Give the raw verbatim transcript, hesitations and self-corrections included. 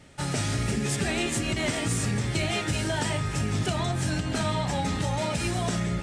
In this craziness, you gave me life.